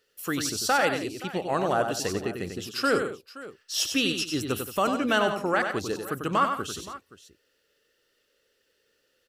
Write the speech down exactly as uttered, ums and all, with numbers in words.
free society if people aren't allowed to say what they think is true. Speech is the fundamental prerequisite for democracy.